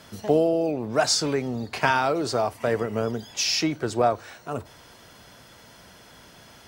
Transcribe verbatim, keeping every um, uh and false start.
Ball, wrestling, cows, our favourite moment, sheep as well, and of